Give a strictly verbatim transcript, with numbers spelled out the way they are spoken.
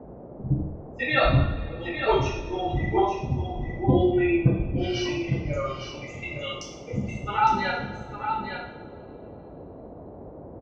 серьезно, очень долгий, очень долгий, полный, полный, действительно, странный, странный.